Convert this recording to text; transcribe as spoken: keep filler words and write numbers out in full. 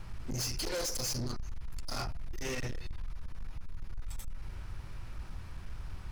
ni siquiera esta semana. Ah, eh,